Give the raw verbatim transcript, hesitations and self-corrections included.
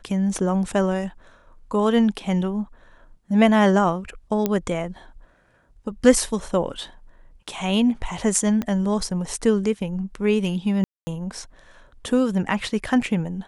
Hopkins, Longfellow, Gordon, Kendall, the men I loved, all were dead. But blissful thought, Kane, Patterson and Lawson were still living, breathing human beings, two of them actually countrymen,